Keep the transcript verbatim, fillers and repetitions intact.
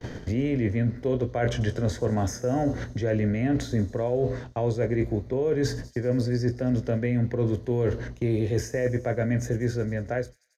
Ele vindo toda parte de transformação de alimentos em prol aos agricultores. Tivemos visitando também um produtor que recebe pagamento de serviços ambientais